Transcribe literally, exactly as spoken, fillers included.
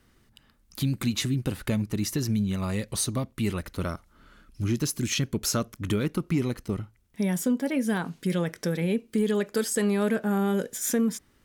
Tím klíčovým prvkem, který jste zmínila, je osoba peer lektora. Můžete stručně popsat, kdo je to peer lektor? Já jsem tady za peer lektory. Peer lektor senior uh, jsem